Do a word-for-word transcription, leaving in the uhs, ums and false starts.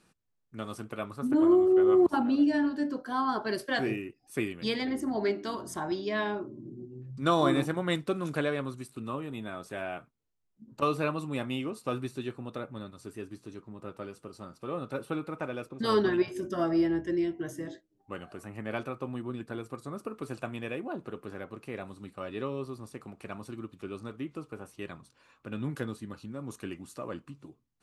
No nos enteramos hasta cuando nos No, graduamos. amiga, no te tocaba. Pero espérate. Sí, sí, dime. Y él en ese momento sabía No, o en ese no. momento nunca le habíamos visto un novio ni nada. O sea, todos éramos muy amigos. Tú has visto yo cómo trato. Bueno, no sé si has visto yo cómo trato a las personas. Pero bueno, tra- suelo tratar a las personas No, no he bonito. visto todavía, no he tenido el placer. Bueno, pues en general trato muy bonito a las personas, pero pues él también era igual. Pero pues era porque éramos muy caballerosos, no sé, como que éramos el grupito de los nerditos, pues así éramos. Pero nunca nos imaginamos que le gustaba el pito.